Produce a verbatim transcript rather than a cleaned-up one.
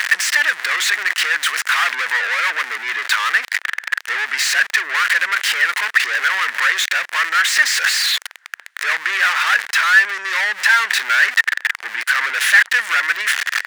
Instead of dosing the kids with cod liver oil when they need a tonic, they will be set to work at a mechanical piano and braced up on Narcissus. There'll be a hot time in the old town tonight will become an effective remedy